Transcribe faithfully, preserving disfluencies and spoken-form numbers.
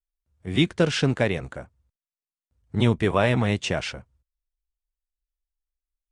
Виктор Шинкаренко. Неупиваемая чаша.